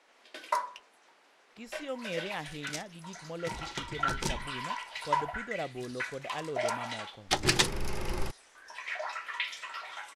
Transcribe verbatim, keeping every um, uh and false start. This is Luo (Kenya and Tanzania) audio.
Kisii ong'ere ahinya gi gik molos gi kite mag sabun kod pidho rabolo kod alode mamoko.